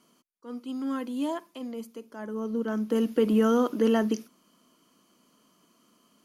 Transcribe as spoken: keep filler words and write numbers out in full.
Continuaría en este cargo durante el período de la dictadura.